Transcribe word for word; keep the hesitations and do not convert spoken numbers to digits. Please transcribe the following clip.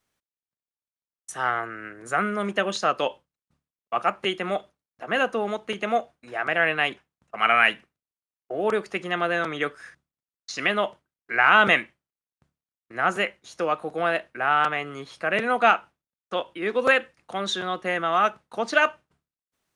散々飲み倒した後、分かっていても、ダメだと思っていても、やめられない、止まらない、暴力的なまでの魅力、締めのラーメン。なぜ人はここまでラーメンに惹かれるのかということで、今週のテーマはこちら。